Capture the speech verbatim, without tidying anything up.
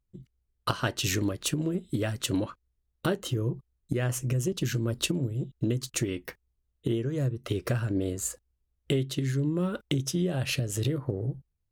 aha kijuma kimwe yakimuha, atyo yasigaza ekijuma kimwe n'ekicweka, rero yabiteeka aha meeza. Ekijuma eki yashazireho